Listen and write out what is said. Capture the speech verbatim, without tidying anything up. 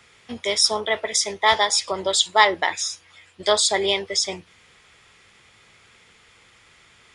Son representadas con dos valvas, dos salientes en